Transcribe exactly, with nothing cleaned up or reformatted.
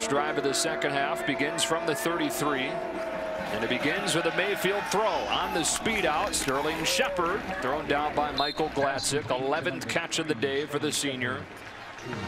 Drive of the second half begins from the thirty-three, and it begins with a Mayfield throw on the speed out. Sterling Shepard thrown down by Michael Gladzik, eleventh catch of the day for the senior.